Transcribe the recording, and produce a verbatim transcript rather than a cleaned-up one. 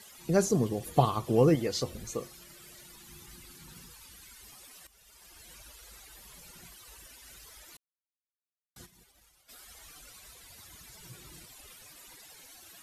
应该是这么说，法国的也是红色。